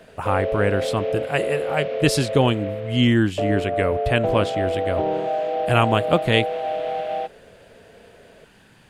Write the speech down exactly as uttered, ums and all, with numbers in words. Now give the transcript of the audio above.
hybrid or something. I, I this is going years, years ago, ten plus years ago, and I'm like, okay.